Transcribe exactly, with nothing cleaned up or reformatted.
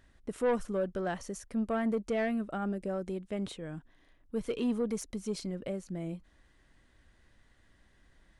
The fourth Lord Bellasis combined the daring of Armigell the adventurer with the evil disposition of Esme.